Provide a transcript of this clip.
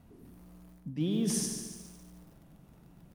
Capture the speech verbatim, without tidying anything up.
These